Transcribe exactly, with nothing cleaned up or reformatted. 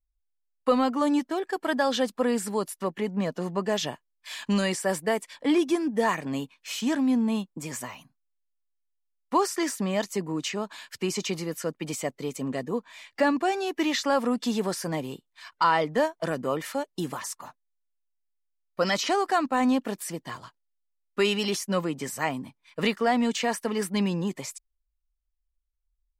Помогло не только продолжать производство предметов багажа, но и создать легендарный фирменный дизайн. После смерти Гуччио в тысяча девятьсот пятьдесят третьем году компания перешла в руки его сыновей — Альдо, Родольфо и Васко. Поначалу компания процветала. Появились новые дизайны, в рекламе участвовали знаменитости.